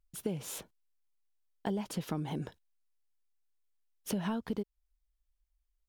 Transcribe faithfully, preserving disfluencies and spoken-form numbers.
What's this? A letter from him. So how could it...